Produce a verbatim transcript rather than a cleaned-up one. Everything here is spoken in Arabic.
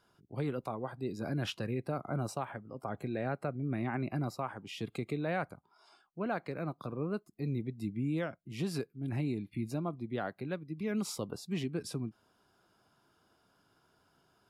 وهي القطعة واحدة. إذا أنا اشتريتها أنا صاحب القطعة كلياتها، مما يعني أنا صاحب الشركة كلياتها. ولكن أنا قررت إني بدي بيع جزء من هي البيتزا، ما بدي بيعها كلها، بدي بيع نصها بس. بيجي بقسم